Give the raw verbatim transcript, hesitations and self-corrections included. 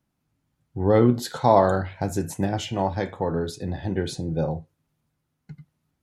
Rhodes Car has its national headquarters in Hendersonville.